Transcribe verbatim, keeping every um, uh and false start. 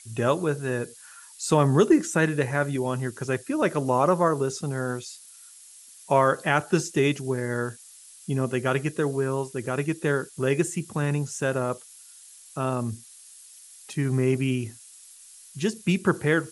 dealt with it. So I'm really excited to have you on here because I feel like a lot of our listeners are at the stage where, you know, they got to get their wills, they got to get their legacy planning set up um, to maybe just be prepared